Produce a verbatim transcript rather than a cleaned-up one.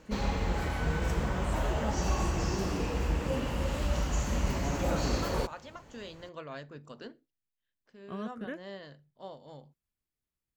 마지막 주에 있는 걸로 알고 있거든? 아, 그래? 그러면은, 어, 어.